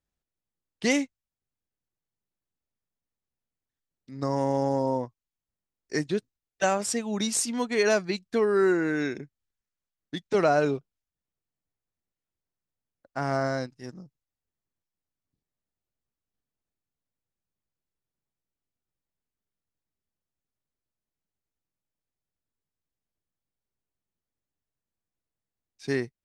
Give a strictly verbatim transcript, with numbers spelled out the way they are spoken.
¿Qué? No. Eh, Yo estaba segurísimo que era Víctor. Víctor algo. Ah, entiendo. Sí.